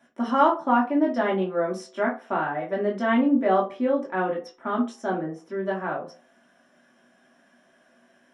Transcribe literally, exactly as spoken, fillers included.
The hall clock in the dining room struck five, and the dining bell pealed out its prompt summons through the house.